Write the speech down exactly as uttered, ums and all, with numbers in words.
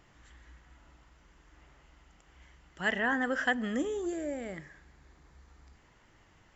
пора на выходные.